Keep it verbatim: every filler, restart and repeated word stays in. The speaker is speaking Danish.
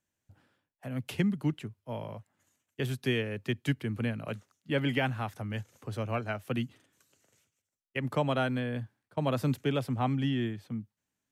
Han er en kæmpe gut jo, og jeg synes, det er, det er dybt imponerende, og jeg vil gerne have haft ham med på sådan et hold her, fordi jamen, kommer der en... Kommer der sådan en spiller som ham lige, som